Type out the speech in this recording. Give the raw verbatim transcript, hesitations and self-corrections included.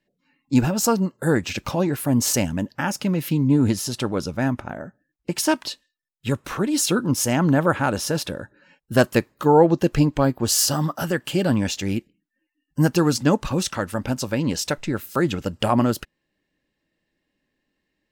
You have a sudden urge to call your friend Sam and ask him if he knew his sister was a vampire. Except, you're pretty certain Sam never had a sister, that the girl with the pink bike was some other kid on your street, and that there was no postcard from Pennsylvania stuck to your fridge with a Domino's